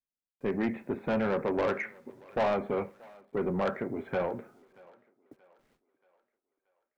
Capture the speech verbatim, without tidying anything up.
They reached the center of a large plaza where the market was held.